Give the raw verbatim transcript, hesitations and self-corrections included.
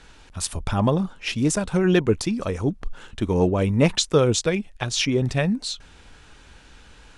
As for Pamela, she is at her liberty, I hope, to go away next Thursday, as she intends.